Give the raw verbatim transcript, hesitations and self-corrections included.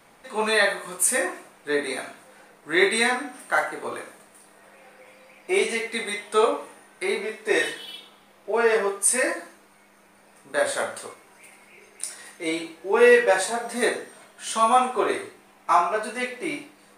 কোণের একক হচ্ছে রেডিয়ান। রেডিয়ান কাকে বলে? এই যে একটি বৃত্ত, এই বৃত্তের ওএ হচ্ছে ব্যাসার্ধ। এই ওএ ব্যাসার্ধের সমান করে আমরা যদি একটি